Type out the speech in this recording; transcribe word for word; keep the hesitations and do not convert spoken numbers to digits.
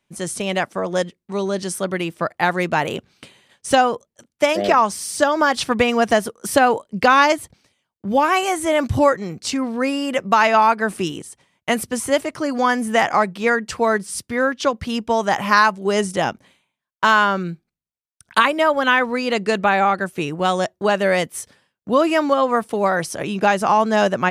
to stand up for relig- religious liberty for everybody. So thank right. y'all so much for being with us. So guys, why is it important to read biographies, and specifically ones that are geared towards spiritual people that have wisdom? Um, I know when I read a good biography, well, whether it's William Wilberforce, you guys all know that my